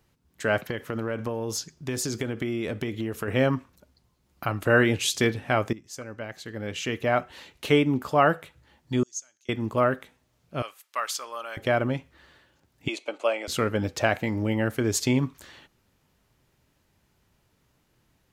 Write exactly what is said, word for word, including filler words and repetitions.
draft pick from the Red Bulls. This is going to be a big year for him. I'm very interested how the center backs are going to shake out. Caden Clark, newly signed Caden Clark of Barcelona Academy. He's been playing as sort of an attacking winger for this team.